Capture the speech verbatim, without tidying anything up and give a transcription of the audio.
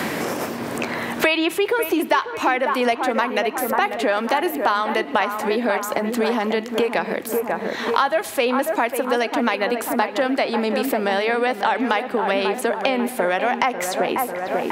Radio frequency is that part of the electromagnetic spectrum that is bounded by three hertz and three hundred gigahertz. Other famous parts of the electromagnetic spectrum that you may be familiar with are microwaves or infrared or X-rays.